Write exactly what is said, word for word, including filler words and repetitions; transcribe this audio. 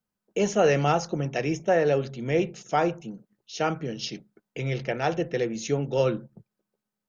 Es además comentarista de la Ultimate Fighting Championship en el canal de televisión Gol.